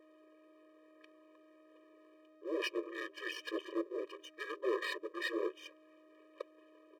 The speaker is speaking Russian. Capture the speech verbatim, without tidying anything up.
Можно мне здесь сейчас работать или дальше побежать?